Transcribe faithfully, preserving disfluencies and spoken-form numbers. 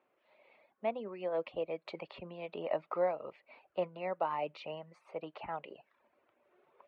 Many relocated to the community of Grove in nearby James City County.